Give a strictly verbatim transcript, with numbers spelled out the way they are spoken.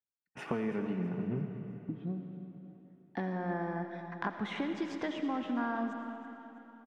swojej rodzinie. Mhm. Mhm. E, a poświęcić też można